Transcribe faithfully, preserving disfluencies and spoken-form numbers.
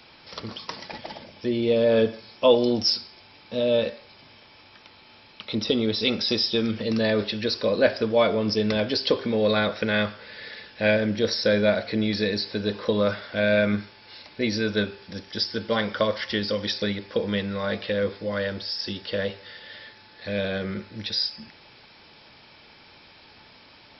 oops, the uh, old uh, continuous ink system in there, which I've just got left the white ones in there. I've just took them all out for now, um, just so that I can use it as for the colour. Um, these are the, the just the blank cartridges. Obviously you put them in like a Y M C K, um, just